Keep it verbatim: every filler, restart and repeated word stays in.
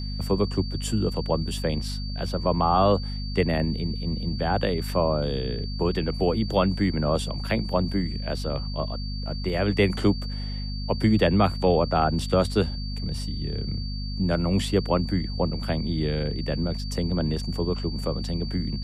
fodboldklub betyder for Brøndbys fans. Altså, hvor meget den er en, en, en hverdag for øh, både dem, der bor i Brøndby, men også omkring Brøndby. Altså, og, og, og det er vel den klub og by i Danmark, hvor der er den største, kan man sige, øh, når nogen siger Brøndby rundt omkring i, øh, i Danmark, så tænker man næsten fodboldklubben, før man tænker byen.